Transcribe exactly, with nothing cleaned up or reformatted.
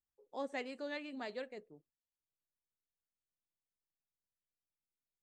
o salir con alguien mayor que tú.